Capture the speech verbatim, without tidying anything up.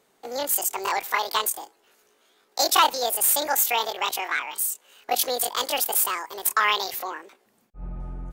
immune system that would fight against it. H I V is a single-stranded retrovirus, which means it enters the cell in its R N A form.